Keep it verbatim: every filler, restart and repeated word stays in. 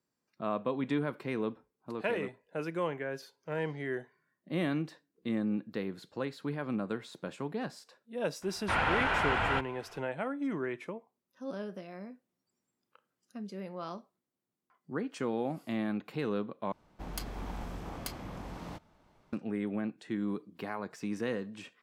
Uh, but we do have Caleb. Hello, hey, Caleb. Hey, how's it going, guys? I am here. And in Dave's place, we have another special guest. Yes, this is Rachel joining us tonight. How are you, Rachel? Hello there. I'm doing well. Rachel and Caleb are recently went to Galaxy's Edge